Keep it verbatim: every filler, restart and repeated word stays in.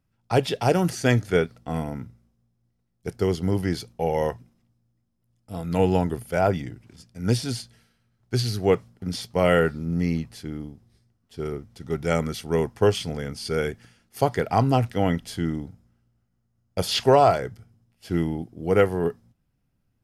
I, j- I don't think that um, that those movies are uh, no longer valued, and this is this is what inspired me to to to go down this road personally and say, fuck it, I'm not going to ascribe to whatever